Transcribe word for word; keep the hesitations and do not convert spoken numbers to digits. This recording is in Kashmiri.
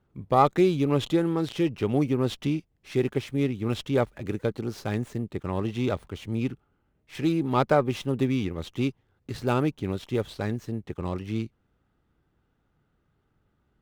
باقٕے یوٗنیورسِٹیَن منٛز چھےٚ Jammu university, Sher Kashmir university of agricultural sciences and technology of Kashmir, Shri Mata Vaishno Devi university, Islamic university of science and technology